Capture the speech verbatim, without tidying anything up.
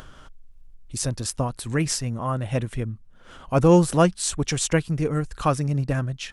He sent his thoughts racing on ahead of him. Are those lights which are striking the earth causing any damage?